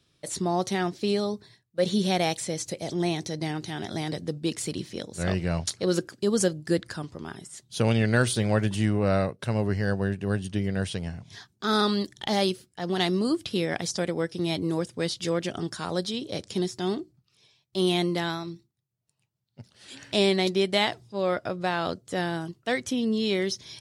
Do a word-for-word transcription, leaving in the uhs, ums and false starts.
a small town feel, but he had access to Atlanta, downtown Atlanta, the big city feel. So there you go. It was a it was a good compromise. So when you're nursing, where did you uh, come over here? Where where did you do your nursing at? Um, I, I when I moved here, I started working at Northwest Georgia Oncology at Kennestone, and um, and I did that for about uh, thirteen years.